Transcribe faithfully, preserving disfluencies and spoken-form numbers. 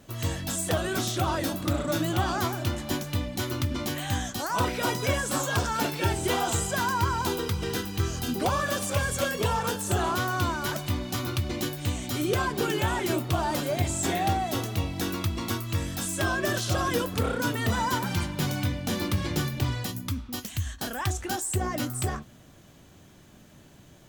совершаю променад. Ах, Одесса, ах, Одесса, город сказка, город сад. Я гуляю по Одессе, совершаю променад. Раз красавица